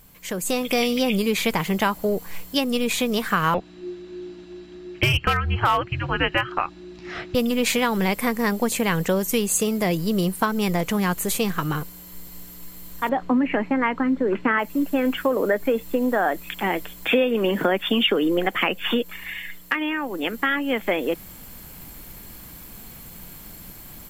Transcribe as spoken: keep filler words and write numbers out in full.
首先跟燕妮律师打声招呼。燕妮律师你好。哎，高荣你好，听众朋友大家好。燕妮律师，让我们来看看过去两周最新的移民方面的重要资讯好吗？好的，我们首先来关注一下今天出炉的最新的呃职业移民和亲属移民的排期。二零二五年八月份也